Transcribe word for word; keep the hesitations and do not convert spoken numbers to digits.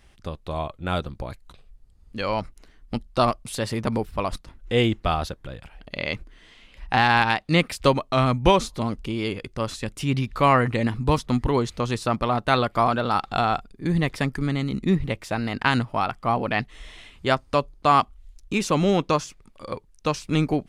tota, näytön paikka. Joo, mutta se siitä Buffalosta. Ei pääse playereihin. Ei. Ää, next on uh, Boston kiitos ja T D Garden. Boston Bruins tosissaan pelaa tällä kaudella uh, yhdeksänkymmentäyhdeksän N H L-kauden. Ja totta, iso muutos, uh, tossa niinku